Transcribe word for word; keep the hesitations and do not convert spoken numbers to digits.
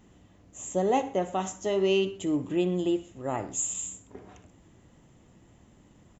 select the fastest way to Greenleaf Rise